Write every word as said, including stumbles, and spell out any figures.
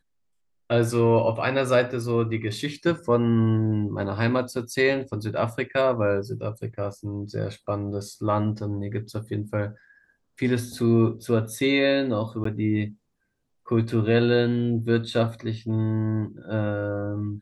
Also auf einer Seite so die Geschichte von meiner Heimat zu erzählen, von Südafrika, weil Südafrika ist ein sehr spannendes Land und hier gibt es auf jeden Fall vieles zu, zu erzählen, auch über die kulturellen, wirtschaftlichen ähm,